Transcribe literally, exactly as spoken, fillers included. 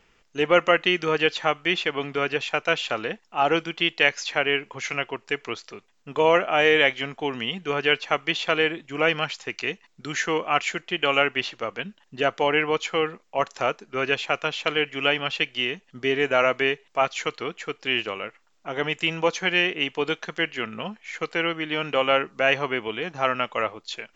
Labour party দু হাজার ছাব্বিশ এবং দু হাজার সাতাশ সালে আরও দুটি ট্যাক্স ছাড়ের ঘোষণা করতে প্রস্তুত। গড় আয়ের একজন কর্মী দু হাজার ছাব্বিশ সালের জুলাই মাস থেকে দুশো আটষট্টি ডলার বেশি পাবেন, যা পরের বছর অর্থাৎ দু হাজার সাতাশ সালের জুলাই মাসে গিয়ে বেড়ে দাঁড়াবে পাঁচশত ছত্রিশ ডলার। আগামী তিন বছরে এই পদক্ষেপের জন্য সতেরো বিলিয়ন ডলার ব্যয় হবে বলে ধারণা করা হচ্ছে।